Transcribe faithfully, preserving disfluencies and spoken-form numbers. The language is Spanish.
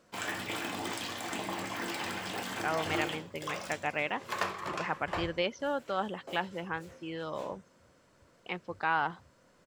Hago meramente en nuestra carrera. Y pues a partir de eso, todas las clases han sido enfocadas